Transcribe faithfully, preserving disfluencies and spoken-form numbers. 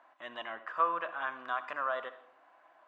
And then our code, I'm not going to write it.